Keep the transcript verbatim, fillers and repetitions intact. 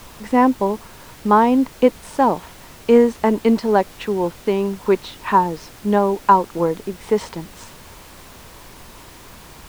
Example, mind itself is an intellectual thing which has no outward existence.